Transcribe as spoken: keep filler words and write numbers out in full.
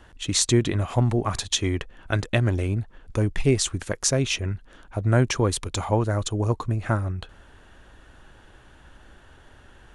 She stood in a humble attitude, and Emmeline, though pierced with vexation, had no choice but to hold out a welcoming hand.